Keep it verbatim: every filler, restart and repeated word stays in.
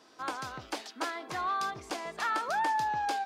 My dog says, "Ah."